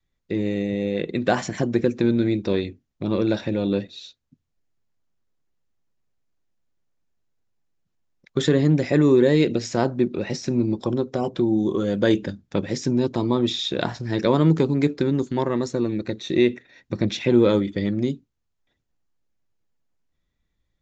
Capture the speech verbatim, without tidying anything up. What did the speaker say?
إيه... انت احسن حد اكلت منه مين طيب، وانا اقول لك حلو ولا وحش. كشري هند حلو ورايق، بس ساعات بيبقى بحس ان المقارنه بتاعته آه، بايته، فبحس ان هي طعمها مش احسن حاجه، او انا ممكن اكون جبت منه في مره مثلا ما كانش ايه، ما كانش حلو قوي، فاهمني.